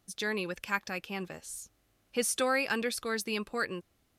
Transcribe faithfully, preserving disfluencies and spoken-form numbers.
journey with Cacti Canvas. His story underscores the importance